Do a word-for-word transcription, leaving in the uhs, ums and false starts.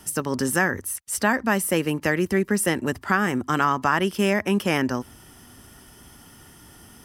desserts. Start by saving thirty-three percent with Prime on all body care and candle.